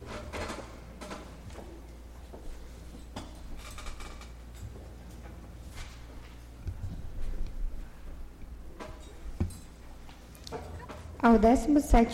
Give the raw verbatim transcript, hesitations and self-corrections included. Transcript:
Ao décimo sétimo